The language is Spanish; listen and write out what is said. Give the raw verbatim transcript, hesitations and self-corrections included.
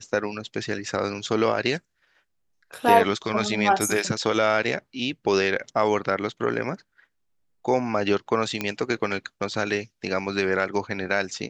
estar uno especializado en un solo área, tener Claro, los como un conocimientos de máster. esa sola área y poder abordar los problemas con mayor conocimiento que con el que uno sale, digamos, de ver algo general, ¿sí?